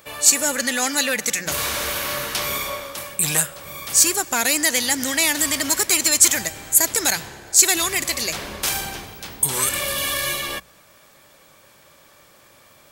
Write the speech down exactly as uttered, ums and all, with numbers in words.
ശിവ അവിടുന്ന് ലോൺ വല്ലതും എടുത്തിട്ടുണ്ടോ? ഇല്ല. ശിവ പറയുന്നതെല്ലാം നുണയാണെന്ന് നിന്റെ മുഖത്ത് എഴുതി വെച്ചിട്ടുണ്ട്. സത്യം പറ, ശിവ ലോൺ എടുത്തിട്ടില്ലേ?